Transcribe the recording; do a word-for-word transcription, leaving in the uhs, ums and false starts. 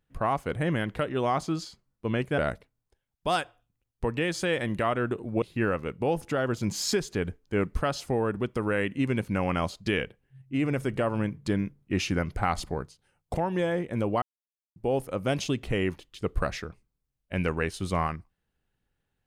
profit. Hey, man, cut your losses, but make that back. But Borghese and Goddard would hear of it. Both drivers insisted they would press forward with the raid even if no one else did, even if the government didn't issue them passports. Cormier and the White both eventually caved to the pressure, and the race was on.